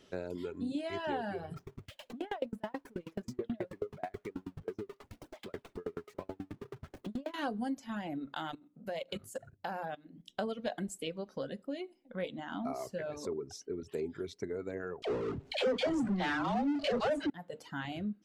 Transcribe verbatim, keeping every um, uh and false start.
and then yeah, Ethiopia. yeah, exactly. Because you know, get to go back and visit like where they're from. Yeah, one time, um, but it's um, a little bit unstable politically right now. Oh, okay. So, so it was it was dangerous to go there. Or... It is now. It wasn't at the time.